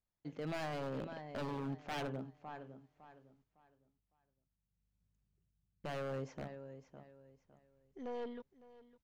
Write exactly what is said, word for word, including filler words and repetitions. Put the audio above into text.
El tema de el lunfardo. Algo de eso, algo de eso. Lo del